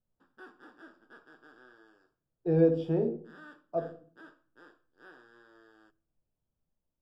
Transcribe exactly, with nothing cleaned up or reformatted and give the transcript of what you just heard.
Evet şey. At-